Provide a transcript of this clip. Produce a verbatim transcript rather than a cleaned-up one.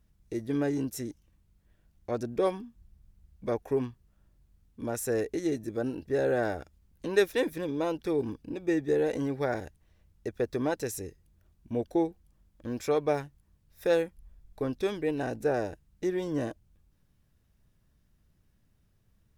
adwuma yi nti, ɔde dɔm ba kurom. Ma sɛ ɛyɛ ediban biara a, ndɛ finimfini mmantom ne baabiara nyi hɔ a, ɛpɛ tomatese, moko, ntroba, fɛr, kontomire na adze a ɛrenya.